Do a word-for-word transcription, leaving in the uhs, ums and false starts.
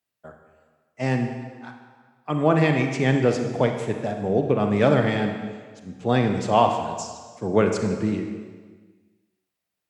And on one hand, Etienne doesn't quite fit that mold, but on the other hand, he's been playing in this offense for what it's going to be.